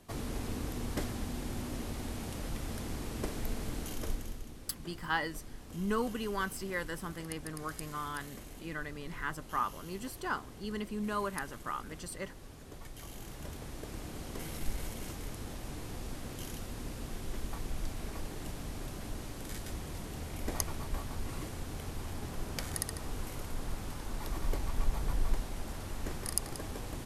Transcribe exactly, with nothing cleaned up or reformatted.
Because nobody wants to hear that something they've been working on, you know what I mean, has a problem. You just don't. Even if you know it has a problem. It just, it...